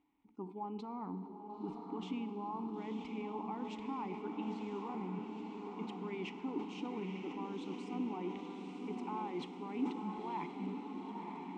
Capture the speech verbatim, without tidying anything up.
of one's arm, with bushy, long red tail arched high for easier running, its grayish coat showing in the bars of sunlight, its eyes bright and black